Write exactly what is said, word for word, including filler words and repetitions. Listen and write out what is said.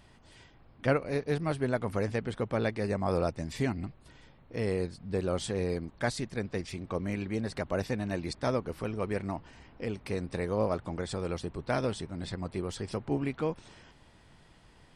Claro, es más bien la Conferencia Episcopal la que ha llamado la atención, ¿no? Eh, de los eh, casi treinta y cinco mil bienes que aparecen en el listado, que fue el gobierno el que entregó al Congreso de los Diputados y con ese motivo se hizo público,